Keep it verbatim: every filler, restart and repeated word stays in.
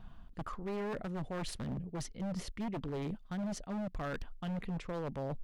The career of the horseman was indisputably, on his own part, uncontrollable,